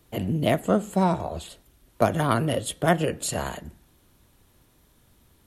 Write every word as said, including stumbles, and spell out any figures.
It never falls but on its buttered side.